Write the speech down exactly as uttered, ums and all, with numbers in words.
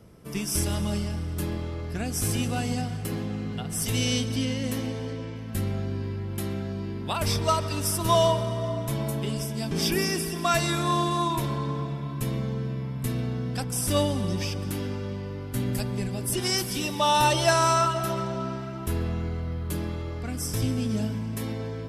Ты самая красивая на свете. Вошла ты словно песня в жизнь мою, как солнышко, как первоцветие мая. Прости меня,